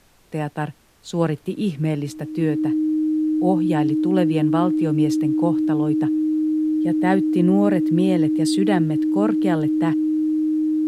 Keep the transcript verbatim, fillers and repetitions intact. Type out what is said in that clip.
Teatar suoritti ihmeellistä työtä, ohjaili tulevien valtiomiesten kohtaloita ja täytti nuoret mielet ja sydämet korkealle tä